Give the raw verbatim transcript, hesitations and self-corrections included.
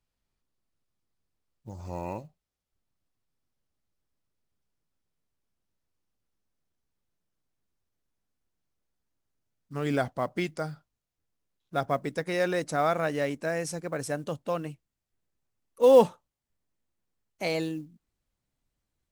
Ajá. No, y las papitas. Las papitas que ella le echaba rayaditas esas que parecían tostones. ¡Uh! El